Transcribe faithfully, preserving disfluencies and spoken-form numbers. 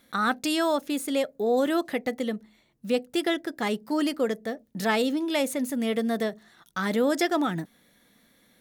RTO. ഓഫീസിലെ ഓരോ ഘട്ടത്തിലും വ്യക്തികൾക്ക് കൈക്കൂലി കൊടുത്ത് ഡ്രൈവിംഗ് ലൈസൻസ് നേടുന്നത് അരോചകമാണ്.